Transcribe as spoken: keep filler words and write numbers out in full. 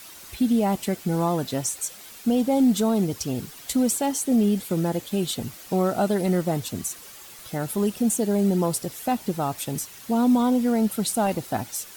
Pediatric neurologists may then join the team to assess the need for medication or other interventions, carefully considering the most effective options while monitoring for side effects